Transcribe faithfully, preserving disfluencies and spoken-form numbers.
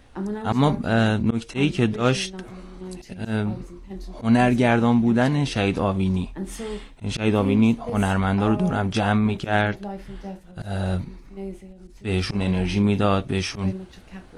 اما نکته‌ای که داشت هنرگردان بودن شهید آوینی. شهید آوینی هنرمندا رو دورم جمع میکرد، بهشون انرژی میداد، بهشون